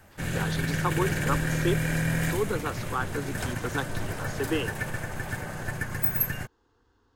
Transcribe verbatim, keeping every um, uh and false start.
Viagem de sabores pra você, todas as quartas e quintas aqui na C B N.